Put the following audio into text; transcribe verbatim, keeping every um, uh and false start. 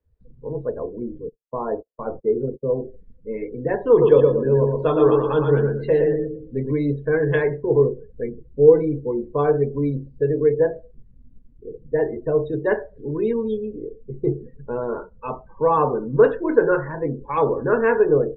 almost like a week, like five five days or so. And, and that's no joke. In the middle of summer, one hundred ten degrees Fahrenheit or like forty, forty-five degrees centigrade. That's that it tells you that's really uh, a problem. Much worse than not having power, not having like